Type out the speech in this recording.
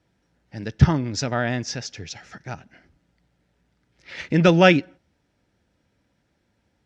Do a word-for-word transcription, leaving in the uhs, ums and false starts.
and the tongues of our ancestors are forgotten. In the light